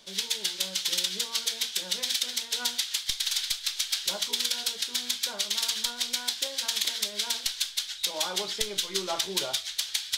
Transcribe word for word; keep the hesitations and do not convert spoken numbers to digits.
dura, señores, que a veces me da. La cura resulta más mala que la enfermedad. So I will sing it for you, La Cura.